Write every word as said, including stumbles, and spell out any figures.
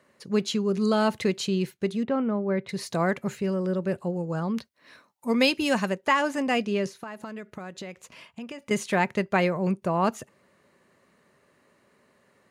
which you would love to achieve, but you don't know where to start or feel a little bit overwhelmed. Or maybe you have a thousand ideas, five hundred projects, and get distracted by your own thoughts.